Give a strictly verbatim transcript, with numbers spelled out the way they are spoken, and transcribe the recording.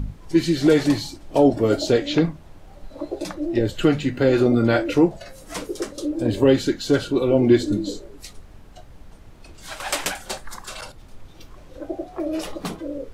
This is Leslie's old bird section. He has twenty pairs on the natural and is very successful at a long distance.